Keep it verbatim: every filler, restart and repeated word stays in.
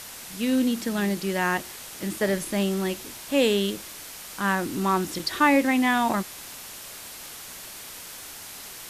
You need to learn to do that instead of saying like, hey, uh, mom's too tired right now, or